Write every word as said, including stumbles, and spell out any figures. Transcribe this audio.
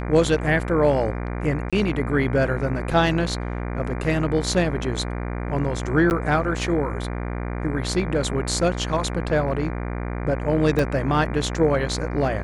Was it, after all, in any degree better than the kindness of the cannibal savages on those drear outer shores, who received us with such hospitality, but only that they might destroy us at last?